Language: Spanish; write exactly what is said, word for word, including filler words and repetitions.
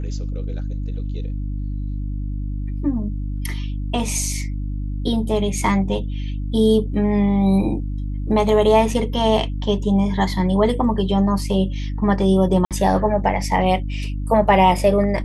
por eso creo que la gente lo quiere. Es interesante y mmm, me atrevería a decir que, que tienes razón. Igual y como que yo no sé, como te digo, demasiado como para saber, como para hacer un